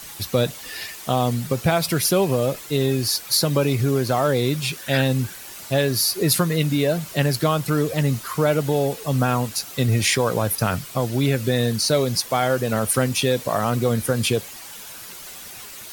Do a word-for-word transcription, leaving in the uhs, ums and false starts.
But um, but Pastor Silva is somebody who is our age and has is from India and has gone through an incredible amount in his short lifetime. Uh, we have been so inspired in our friendship, our ongoing friendship.